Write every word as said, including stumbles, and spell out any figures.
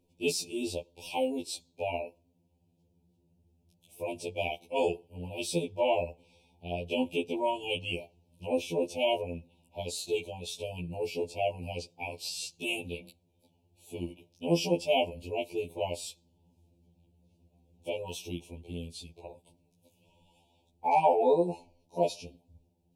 This is a Pirates bar. Front to back. Oh, and when I say bar, uh, don't get the wrong idea. North Shore Tavern has steak on a stone. North Shore Tavern has outstanding food. North Shore Tavern, directly across Federal Street from P N C Park. Our question.